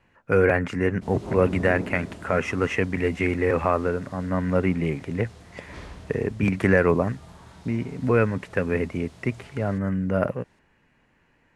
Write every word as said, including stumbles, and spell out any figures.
Öğrencilerin okula giderkenki karşılaşabileceği levhaların anlamları ile ilgili e, bilgiler olan bir boyama kitabı hediye ettik. Yanında